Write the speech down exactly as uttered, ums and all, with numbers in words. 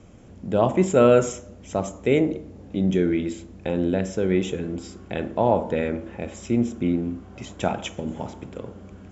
The officers sustained injuries and lacerations and all of them have since been discharged from hospital.